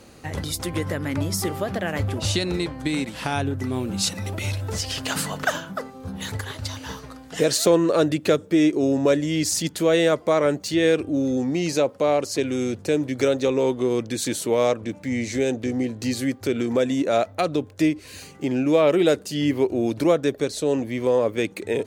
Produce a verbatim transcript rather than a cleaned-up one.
du studio Tamani sur votre radio. Chenni Beri. Halud Mauni Chenni Beri. Sikika Foba. Personnes handicapées au Mali, citoyens à part entière ou mis à part, c'est le thème du grand dialogue de ce soir. Depuis juin deux mille dix-huit, le Mali a adopté une loi relative aux droits des personnes vivant avec un